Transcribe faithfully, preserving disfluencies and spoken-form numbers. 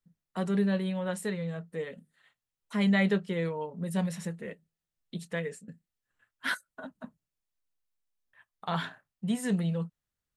アドレナリンを出せるようになって、体内時計を目覚めさせていきたいですね。あ、リズムに乗っ